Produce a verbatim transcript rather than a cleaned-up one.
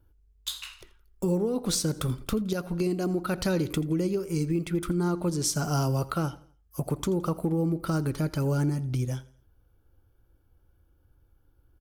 Olwokusatu tujja kugenda mu katale tuguleyo ebintu bye tunaakozesa awaka okutuuka ku lw'omukaaga taata waanaddira.